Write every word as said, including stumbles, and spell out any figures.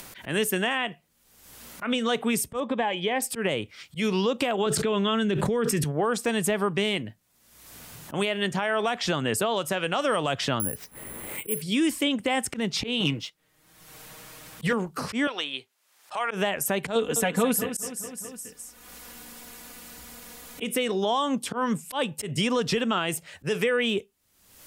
and this and that. I mean, like we spoke about yesterday, you look at what's going on in the courts, it's worse than it's ever been. And we had an entire election on this. Oh, let's have another election on this. If you think that's going to change, you're clearly part of that psycho- psychosis. It's a long-term fight to delegitimize the very